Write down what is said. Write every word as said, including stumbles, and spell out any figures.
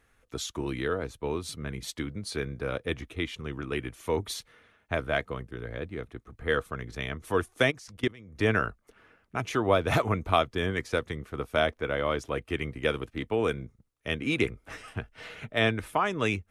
the school year. I suppose many students and uh, educationally related folks have that going through their head. You have to prepare for an exam. For Thanksgiving dinner, not sure why that one popped in, excepting for the fact that I always like getting together with people and, and eating. And finally,